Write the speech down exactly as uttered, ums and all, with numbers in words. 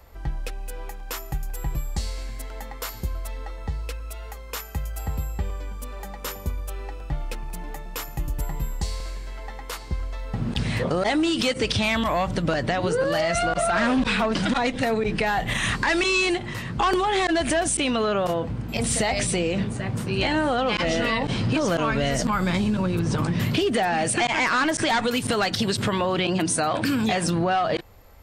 Let me get the camera off the butt. That was the last little sound bite that we got. I mean, on one hand, that does seem a little it's sexy. And sexy, yeah. And a little Natural. bit. He's a little smart. bit. He's a smart man. He knew what he was doing. He does. and, and honestly, I really feel like he was promoting himself yeah. as well.